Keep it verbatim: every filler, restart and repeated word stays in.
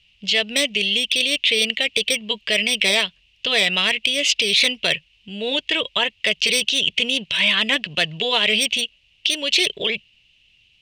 जब मैं दिल्ली के लिए ट्रेन का टिकट बुक करने गया तो M R T S station पर मूत्र और कचरे की इतनी भयानक बदबू आ रही थी कि मुझे उल्टी